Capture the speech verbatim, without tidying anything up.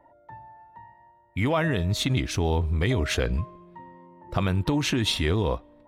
鱼丸人心里说没有神，他们都是邪恶